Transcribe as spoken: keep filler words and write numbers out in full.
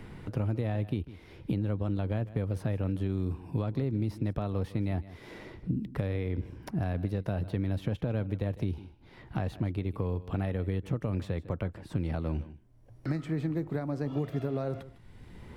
रहँदै आएकी इन्द्रवन लगायत व्यवसायी रन्जु वागले मिस नेपाल ओसेनियाका विजेता जमिना श्रेष्ठ र विद्यार्थी आयस्मा गिरीको भनाइरहेको छोटो अंश एकपटक सुनिहालौँ। मेन्सुरेसनकै कुरामा चाहिँ गोठभित्र लगेर